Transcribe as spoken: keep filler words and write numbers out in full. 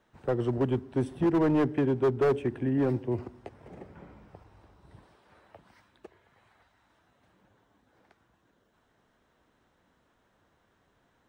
Также будет тестирование перед отдачей клиенту.